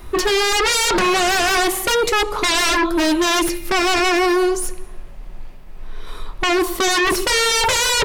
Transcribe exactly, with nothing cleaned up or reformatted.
a blessing to conquer his foes. All things for the